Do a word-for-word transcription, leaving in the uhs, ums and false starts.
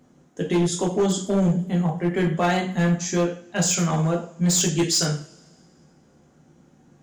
The telescope was owned and operated by an amateur astronomer, Mister Gibson.